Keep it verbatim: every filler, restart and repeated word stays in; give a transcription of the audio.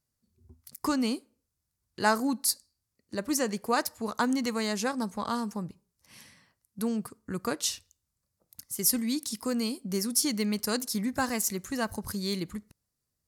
connaît la route la plus adéquate pour amener des voyageurs d'un point A à un point B. Donc, le coach, c'est celui qui connaît des outils et des méthodes qui lui paraissent les plus appropriés, les plus